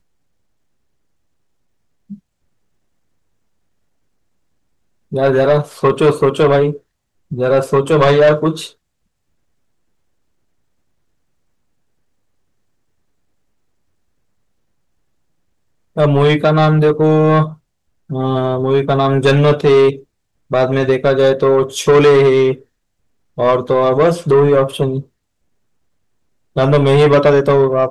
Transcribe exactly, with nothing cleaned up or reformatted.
यार जरा सोचो सोचो भाई। जरा सोचो भाई यार कुछ। मूवी का नाम देखो। मूवी का नाम जन्नत है। बाद में देखा जाए तो शोले है। और तो और बस दो ही ऑप्शन। या तो मैं ही बता देता हूँ।